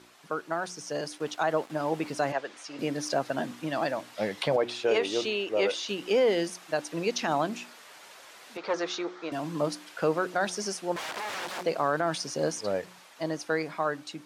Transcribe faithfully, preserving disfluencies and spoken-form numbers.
overt narcissist, which I don't know because I haven't seen any of this stuff, and I'm, you know, I don't. I can't wait to show if you. If she, if it. she is, that's going to be a challenge, because if she, you know, most covert narcissists will, they are a narcissist, right? And it's very hard to